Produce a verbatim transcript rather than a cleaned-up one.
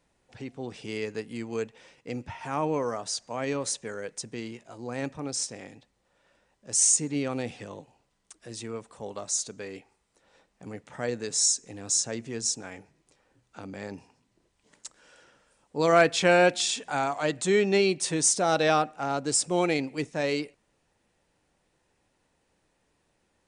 people here, that you would empower us by your Spirit to be a lamp on a stand, a city on a hill, as you have called us to be. And we pray this in our Saviour's name. Amen. Well, all right, church, uh, I do need to start out uh, this morning with a